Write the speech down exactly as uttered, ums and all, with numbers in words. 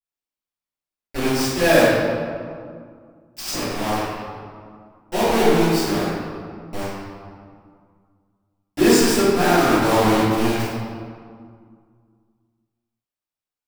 Instead, say, what will we say? This is the pattern going in.